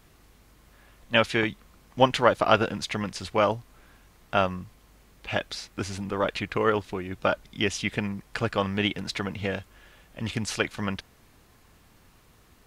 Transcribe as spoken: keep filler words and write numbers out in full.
Now if you want to write for other instruments as well, um, perhaps this isn't the right tutorial for you, but yes, you can click on MIDI instrument here and you can select from